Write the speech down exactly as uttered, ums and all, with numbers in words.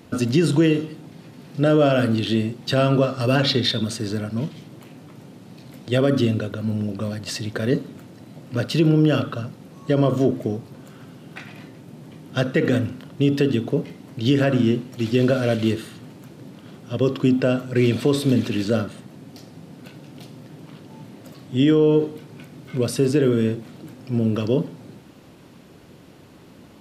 zigizwe n'abarangije cyangwa abashesha amasezerano yabagengaga mu mwuga wa gisirikare bakiri mu myaka y'amavuko ateganywa n'itegeko ryihariye rigenga R D F, abo twita reinforcement reserve. Iyo wasezerewe mu ngabo